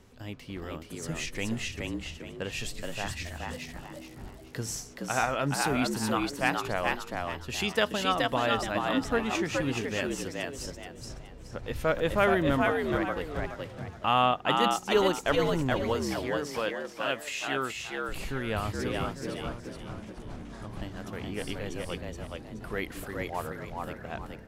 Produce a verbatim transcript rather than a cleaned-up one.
I T road. It's so strange, strange, strange that it's just that fast travel. Because I'm so used to not fast traveling. So she's definitely not biased. I'm pretty sure she was advanced systems. If I if I remember correctly, uh, I did steal like everything that was here, but out of sheer curiosity. Okay, that's right. You guys have like great free water like that.